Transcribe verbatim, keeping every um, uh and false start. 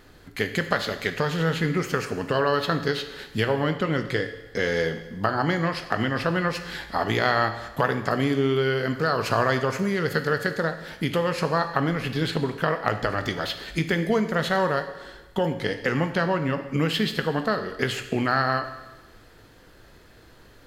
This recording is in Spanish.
¿Qué, ¿Qué pasa? Que todas esas industrias, como tú hablabas antes, llega un momento en el que eh, van a menos, a menos, a menos. Había cuarenta mil empleados, ahora hay dos mil, etcétera, etcétera, y todo eso va a menos y tienes que buscar alternativas. Y te encuentras ahora con que el Monte Aboño no existe como tal, es una